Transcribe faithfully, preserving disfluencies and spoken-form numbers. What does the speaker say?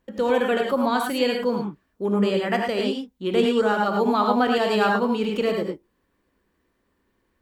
தோழர்களுக்கும் ஆசிரியருக்கும் உன்னுடைய நடத்தை இடையூறாகவும் அவமரியாதையாகவும் இருக்கிறது.